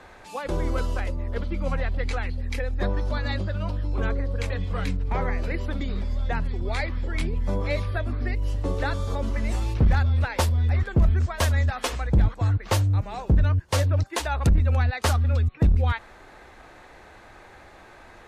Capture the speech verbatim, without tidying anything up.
Why free website? Everything over there take line. Tell them to click one line, tell them we're not getting for the best price. Alright, listen me. That's Y three eight seven six dot company dot live. And you don't want to click one line and that's somebody can't pass it. I'm out. You know, when some skin dog, I'm teaching why I like talking, you know, it's click one.